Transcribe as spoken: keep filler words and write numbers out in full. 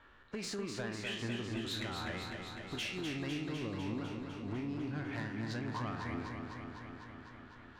They soon vanished in the blue sky, but she remained alone, wringing her hands and crying.